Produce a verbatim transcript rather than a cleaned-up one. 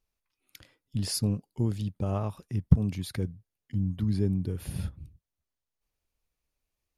Ils sont ovipares et pondent jusqu'à une douzaine d'œufs.